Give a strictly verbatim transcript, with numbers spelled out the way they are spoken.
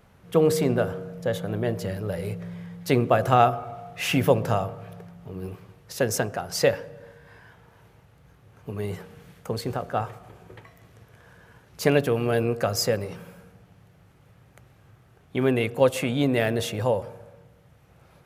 忠心的在神的面前来敬拜他、侍奉他，我们深深感谢。我们同心祷告。亲爱的主，我们感谢你，因为你过去一年的时候，